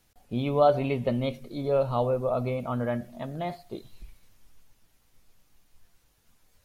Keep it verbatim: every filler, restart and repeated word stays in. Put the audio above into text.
He was released the next year, however, again under an amnesty.